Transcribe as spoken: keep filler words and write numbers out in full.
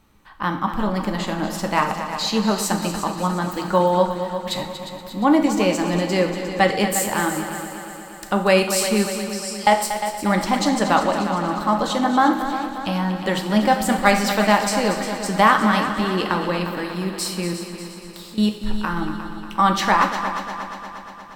Um, I'll put a link in the show notes to that. She hosts something called One Monthly Goal, which I, one of these days I'm going to do. But it's um, a way to set your intentions about what you want to accomplish in a month, and there's link ups and prizes for that too. So that might be a way for you to keep um, on track